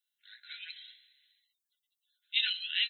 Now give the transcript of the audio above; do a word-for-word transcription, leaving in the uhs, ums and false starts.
You know, I